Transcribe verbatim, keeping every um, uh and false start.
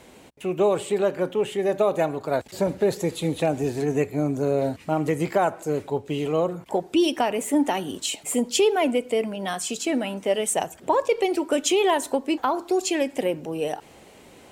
Sudor și lăcătuși și de toate am lucrat. Sunt peste cinci ani de zile de când m-am dedicat copiilor. Copiii care sunt aici sunt cei mai determinați și cei mai interesați. Poate pentru că ceilalți copii au tot ce le trebuie.